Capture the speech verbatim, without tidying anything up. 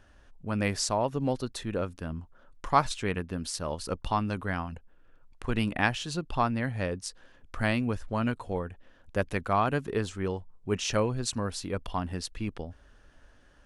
when they saw the multitude of them, prostrated themselves upon the ground, putting ashes upon their heads, praying with one accord, that the God of Israel would show his mercy upon his people.